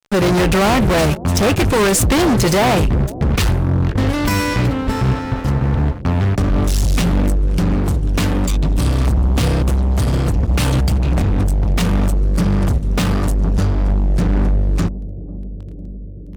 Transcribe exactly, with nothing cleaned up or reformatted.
Put in your driveway. Take it for a spin today.